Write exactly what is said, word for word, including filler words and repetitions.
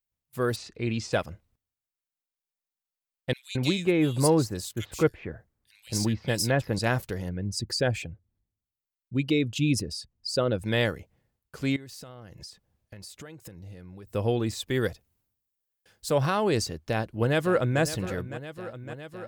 verse eighty-seven. And we gave Moses the scripture, and we sent messengers after him in succession. We gave Jesus, son of Mary, clear signs, and strengthened him with the Holy Spirit. So how is it that whenever a messenger, whenever a, whenever